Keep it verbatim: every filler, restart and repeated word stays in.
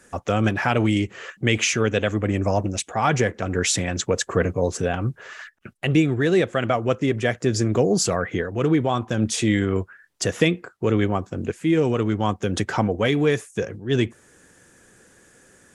about them, and how do we make sure that everybody involved in this project understands what's critical to them, and being really upfront about what the objectives and goals are here. What do we want them to, to think? What do we want them to feel? What do we want them to come away with? Really